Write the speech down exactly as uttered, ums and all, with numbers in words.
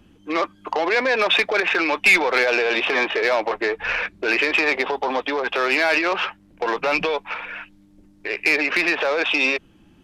No, como primero no sé cuál es el motivo real de la licencia, digamos, porque la licencia dice que fue por motivos extraordinarios, por lo tanto eh, es difícil saber si